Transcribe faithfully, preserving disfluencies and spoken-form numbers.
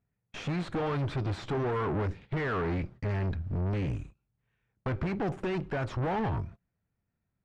She's going to the store with Harry and me. But people think that's wrong.